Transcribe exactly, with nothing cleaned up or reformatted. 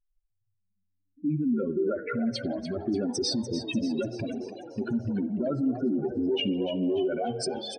Even though direct transforms represents a simple two-way rectangle, the component does include a position along the Z axis